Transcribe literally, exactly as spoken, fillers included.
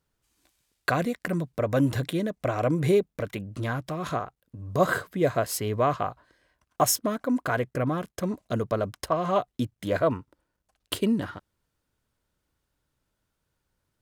कार्यक्रमप्रबन्धकेन प्रारम्भे प्रतिज्ञाताः बह्व्यः सेवाः अस्माकं कार्यक्रमार्थम् अनुपलब्धाः इत्यहं खिन्नः।